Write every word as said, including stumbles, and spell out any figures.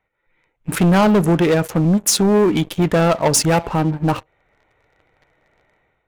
Im Finale wurde er von Mitsuo Ikeda aus Japan nach